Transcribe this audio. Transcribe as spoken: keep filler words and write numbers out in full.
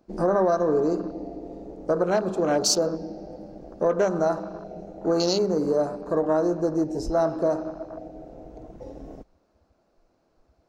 horena waanu yiri barnaamij wanaagsan oo dhanna weynaynaya kor u qaadida diinta islaamka